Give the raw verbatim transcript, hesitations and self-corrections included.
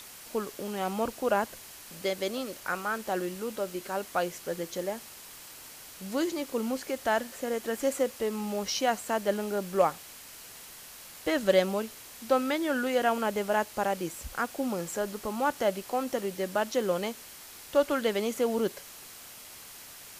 unui amor curat, devenind amant al lui Ludovic al paisprezecelea, vâșnicul muschetar se retrăsese pe moșia sa de lângă Blois. Pe vremuri, domeniul lui era un adevărat paradis. Acum însă, după moartea vicontelui de Bargelone, totul devenise urât.